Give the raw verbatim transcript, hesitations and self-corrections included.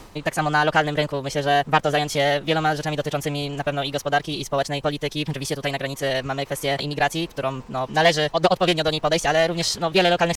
I tak samo na lokalnym rynku myślę, że warto zająć się wieloma rzeczami dotyczącymi na pewno i gospodarki, i społecznej polityki. Oczywiście tutaj na granicy mamy kwestię imigracji, którą no, należy od, odpowiednio do niej podejść, ale również no, wiele lokalnych